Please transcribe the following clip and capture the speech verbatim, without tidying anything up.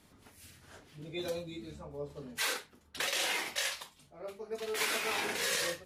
Binigay lang yung details ng customer. Parang pag napanood ka